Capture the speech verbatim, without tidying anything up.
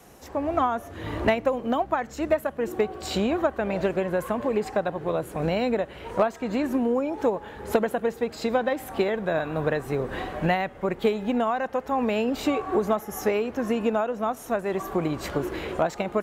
como nós, né? Então, não partir dessa perspectiva também de organização política da população negra, eu acho que diz muito sobre essa perspectiva da esquerda no Brasil, né? Porque ignora totalmente os nossos feitos e ignora os nossos fazeres políticos. Eu acho que é importante